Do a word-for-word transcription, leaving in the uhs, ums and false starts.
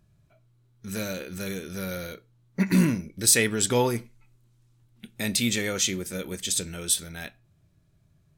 the the the the Sabres goalie, and T J Oshie with a, with just a nose for the net.